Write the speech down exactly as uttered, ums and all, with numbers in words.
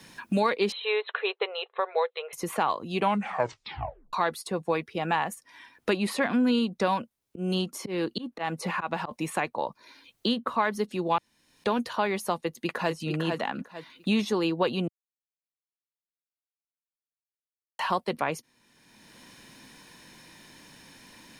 More issues create the need for more things to sell. You don't have carbs to avoid P M S, but you certainly don't need to eat them to have a healthy cycle. Eat carbs if you want. Don't tell yourself it's because you because, need them. Usually what you need is health advice.